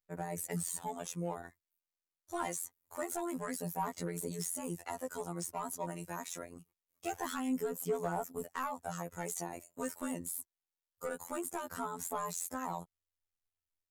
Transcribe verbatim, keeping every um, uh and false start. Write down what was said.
bags, and so much more. Plus, Quince only works with factories that use safe, ethical, and responsible manufacturing. Get the high-end goods you'll love without the high price tag with Quince. Go to quince.com slash style